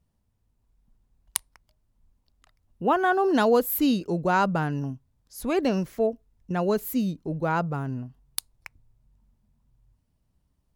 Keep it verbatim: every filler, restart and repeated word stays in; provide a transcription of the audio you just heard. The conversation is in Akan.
Wɔnanom na wɔsii oguaaban no. Swedenfo na wɔsii oguaaban no.